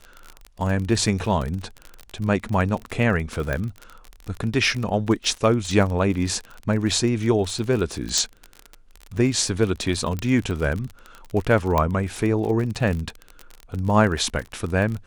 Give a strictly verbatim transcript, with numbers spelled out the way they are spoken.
I am disinclined to make my not caring for them the condition on which those young ladies may receive your civilities. These civilities are due to them, whatever I may feel or intend, and my respect for them